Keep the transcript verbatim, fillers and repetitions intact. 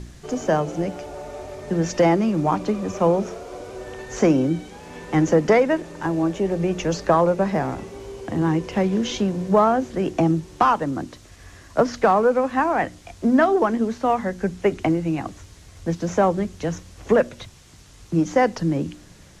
to Selznick, who was standing and watching this whole scene, and said, David, I want you to meet your Scarlett O'Hara. And I tell you, she was the embodiment of Scarlett O'Hara. No one who saw her could think anything else. Mister Selznick just flipped. He said to me,